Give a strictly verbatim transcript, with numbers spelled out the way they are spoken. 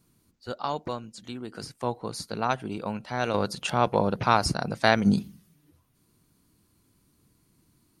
The album's lyrics focused largely on Taylor's troubled past and family.